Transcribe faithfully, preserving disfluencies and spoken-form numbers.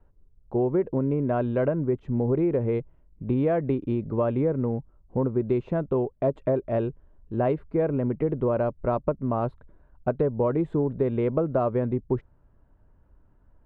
Covid ਉੱਨੀ ਨਾਲ ਲੜਨ ਵਿੱਚ ਮੋਹਰੀ ਰਹੇ D R D E Gwalior ਨੂੰ ਹੁਣ ਵਿਦੇਸ਼ਾਂ ਤੋਂ H L L Lifecare limited ਦੁਆਰਾ ਪ੍ਰਾਪਤ ਮਾਸਕ ਅਤੇ ਬਾਡੀ ਸੂਟ ਦੇ ਲੇਬਲ ਦਾਅਵਿਆਂ ਦੀ ਪੁਸ਼ਟੀ